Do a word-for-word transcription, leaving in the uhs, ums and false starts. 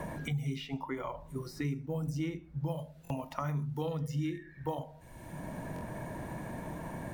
In Haitian Creole, you will say bon Dieu bon. One more time, bon Dieu bon.